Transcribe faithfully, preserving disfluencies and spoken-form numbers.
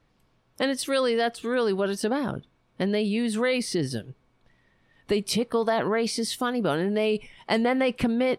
And it's really, that's really what it's about. And they use racism. They tickle that racist funny bone, and they, and then they commit